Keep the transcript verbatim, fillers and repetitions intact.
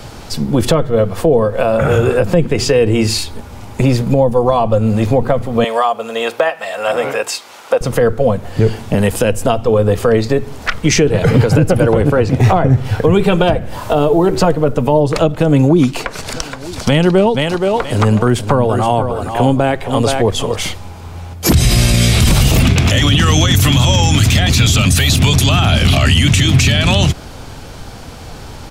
we've talked about it before. Uh, I think they said he's he's more of a Robin. He's more comfortable being Robin than he is Batman, and I think that's that's a fair point. Yep. And if that's not the way they phrased it, you should have, because that's a better way of phrasing it. All right, when we come back, uh, we're going to talk about the Vols' upcoming week. Vanderbilt, Vanderbilt, and then Bruce Pearl and Auburn. Coming back on the Sports Source. Hey, when you're away from home, catch us on Facebook Live, our YouTube channel.